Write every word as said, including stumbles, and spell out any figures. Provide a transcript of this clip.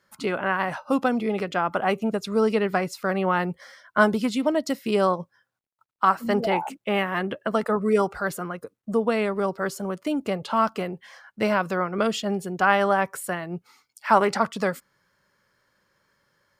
to, and I hope I'm doing a good job, but I think that's really good advice for anyone um, because you want it to feel authentic yeah. and like a real person, like the way a real person would think and talk, and they have their own emotions and dialects and how they talk to their